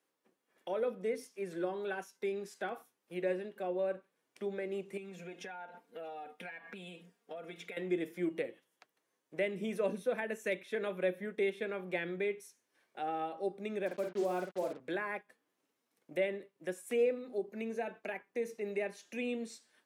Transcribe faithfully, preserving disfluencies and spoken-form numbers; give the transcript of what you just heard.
all of this is long lasting stuff. He doesn't cover too many things which are uh, trappy or which can be refuted. Then he's also had a section of refutation of gambits, uh, opening repertoire for black. Then the same openings are practiced in their streams